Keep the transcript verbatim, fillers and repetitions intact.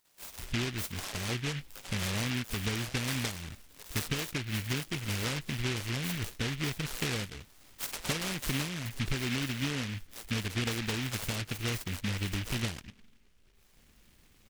Fueled with nostalgia and a longing for days gone by, the characters and adventures in the life and Blue of Lane will stay with us forever. So long for now, until we meet again, may the good old days of classic lessons never be forgotten.